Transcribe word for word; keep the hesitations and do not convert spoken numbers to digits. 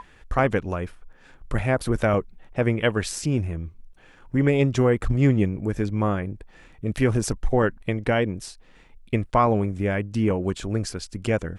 private life, perhaps without having ever seen him. We may enjoy communion with his mind and feel his support and guidance in following the ideal which links us together.